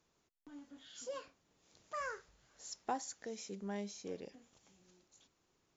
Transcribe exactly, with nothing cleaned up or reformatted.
спасская седьмая серия